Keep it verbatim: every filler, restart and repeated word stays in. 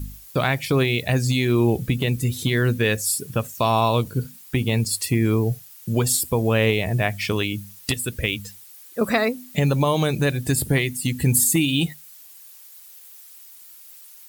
So actually, as you begin to hear this, the fog begins to wisp away and actually dissipate. Okay. And the moment that it dissipates, you can see